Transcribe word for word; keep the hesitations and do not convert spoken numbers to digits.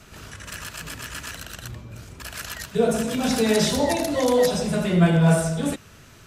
では続きまして正面の写真撮影に参ります。